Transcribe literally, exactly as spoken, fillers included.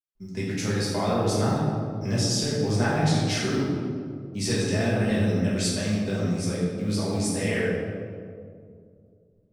They portrayed his father was not necessar was not actually true. He said his dad ran him and never spanked them, and he's like, he was always there.